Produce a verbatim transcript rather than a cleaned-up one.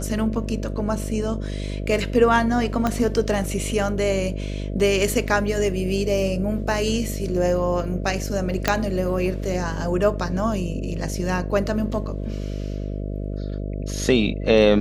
Conocer un poquito cómo ha sido, que eres peruano, y cómo ha sido tu transición de, de ese cambio de vivir en un país y luego en un país sudamericano y luego irte a Europa, ¿no? Y, y la ciudad. Cuéntame un poco. Sí, eh,